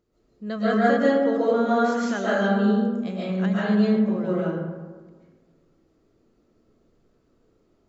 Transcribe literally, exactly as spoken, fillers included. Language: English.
navratan korma, salami, and onion pakora.